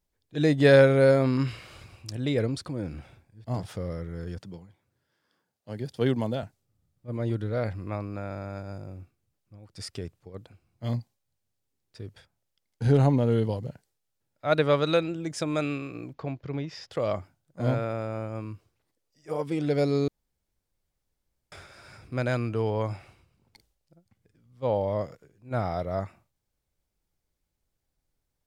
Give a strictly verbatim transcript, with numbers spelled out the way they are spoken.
Det ligger um, Lerums kommun utanför ja. Göteborg. Ja, gött. Vad gjorde man där? Vad man gjorde där? Man, uh, man åkte skateboard. Ja. Typ. Hur hamnade du i Varberg? Ja, det var väl en, liksom en kompromiss, tror jag. Ja. Uh, jag ville väl men ändå vara nära